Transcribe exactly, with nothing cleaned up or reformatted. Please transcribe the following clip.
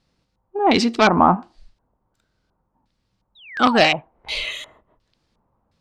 No ei sit varmaan. Okei. Okay.